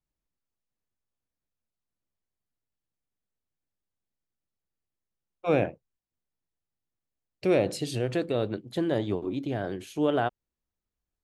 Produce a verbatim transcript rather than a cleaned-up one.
对对，其实这个真的有一点说来。